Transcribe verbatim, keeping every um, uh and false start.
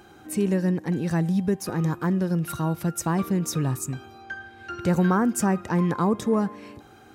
Erzählerin an ihrer Liebe zu einer anderen Frau verzweifeln zu lassen. Der Roman zeigt einen Autor,